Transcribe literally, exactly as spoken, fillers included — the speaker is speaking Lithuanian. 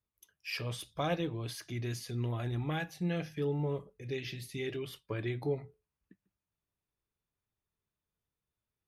Šios pareigos skiriasi nuo animacinio filmo režisieriaus pareigų.